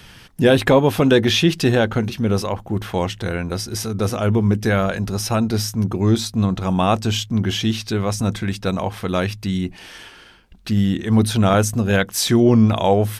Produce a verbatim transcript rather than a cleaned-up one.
Ja, ich glaube, von der Geschichte her könnte ich mir das auch gut vorstellen. Das ist das Album mit der interessantesten, größten und dramatischsten Geschichte, was natürlich dann auch vielleicht die, die emotionalsten Reaktionen auf